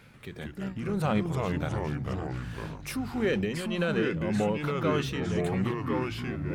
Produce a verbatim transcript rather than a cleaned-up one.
된 네. 이런 상황이 벌어진다는 겁니다. 추후에 내년이나 내, 어, 뭐 가까운 시일 내에 경기